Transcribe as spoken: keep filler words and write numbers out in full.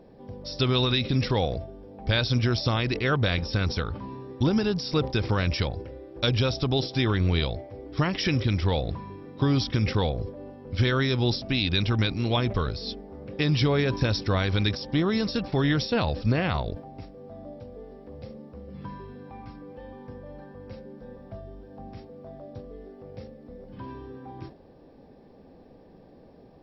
stability control, passenger side airbag sensor, limited slip differential, adjustable steering wheel, traction control, cruise control, variable speed intermittent wipers. Enjoy a test drive and experience it for yourself now.